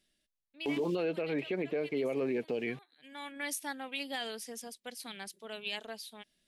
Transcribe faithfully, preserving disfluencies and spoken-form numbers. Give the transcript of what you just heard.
Mira, uno de otra religión y tenga que llevarlo obligatorio. No, no están obligados esas personas por obvias razones.